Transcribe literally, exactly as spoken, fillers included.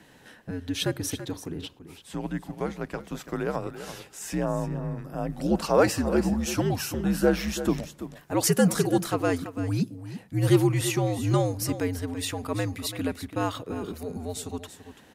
de chaque secteur collège. Ce redécoupage de la carte scolaire, c'est un, un gros travail, c'est une révolution ou ce sont des ajustements? Alors c'est un très gros travail, oui. Une révolution, non, c'est pas une révolution quand même, puisque la plupart euh, vont, vont se retrouver.